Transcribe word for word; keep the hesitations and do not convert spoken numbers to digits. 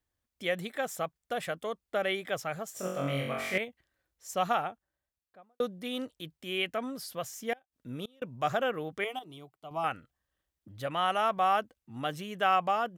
नवत्यधिकसप्तशतोत्तरैकसहस्रतमे वर्षे सः कमरुद्दीन् इत्येतं स्वस्य मीर् बहररूपेण नियुक्तवान्, जमालाबाद् मजीदाबाद्